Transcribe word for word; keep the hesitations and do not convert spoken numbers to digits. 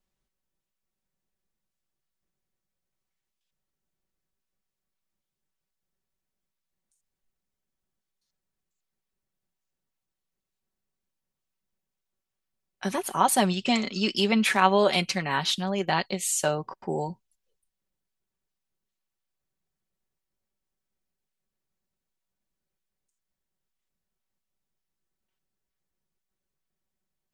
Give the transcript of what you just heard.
Oh, that's awesome. You can you even travel internationally. That is so cool.